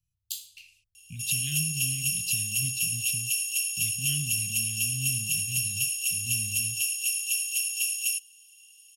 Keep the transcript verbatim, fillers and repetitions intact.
Lucilam gilego i ceng abic ducu dok man obedo niang maleng adada i dinigi.